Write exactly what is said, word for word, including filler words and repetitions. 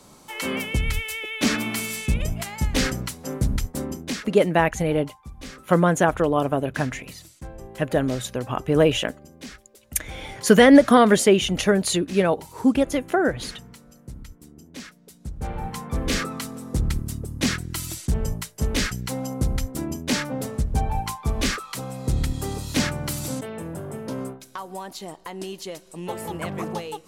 Be getting vaccinated for months after a lot of other countries have done most of their population. So then the conversation turns to, you know, who gets it first? I want you, I need you, most in every way.